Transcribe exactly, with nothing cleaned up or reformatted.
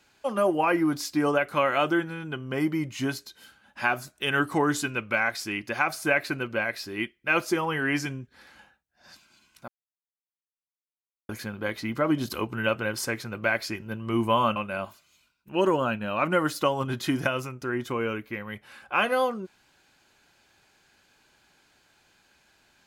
I don't know why you would steal that car other than to maybe just have intercourse in the backseat, to have sex in the backseat. That's the only reason. Sex in the backseat. You probably just open it up and have sex in the backseat and then move on. Oh, now. What do I know? I've never stolen a two thousand three Toyota Camry. I don't...